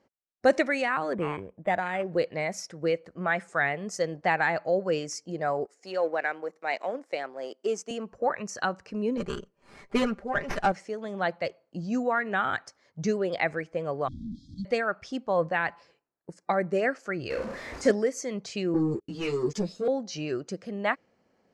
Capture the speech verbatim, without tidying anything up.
But the reality that I witnessed with my friends and that I always, you know, feel when I'm with my own family is the importance of community, the importance of feeling like that you are not doing everything alone. There are people that are there for you, to listen to you, to hold you, to connect